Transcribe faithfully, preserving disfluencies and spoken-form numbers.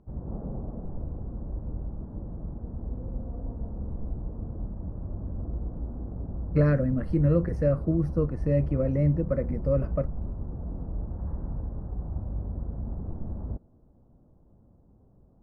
Claro, imagino algo que sea justo, que sea equivalente para que todas las partes...